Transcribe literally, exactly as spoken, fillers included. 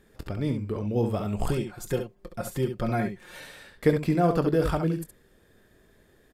פנים באומרו ואנוכי אסתיר, אסתיר פניי. כן, כינה אותה בדרך המילית